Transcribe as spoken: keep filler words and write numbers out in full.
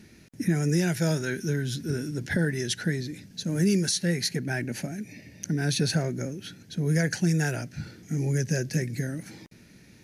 You know, in the N F L, there, there's the, the parity is crazy. So any mistakes get magnified. I mean, that's just how it goes. So we got to clean that up, and we'll get that taken care of.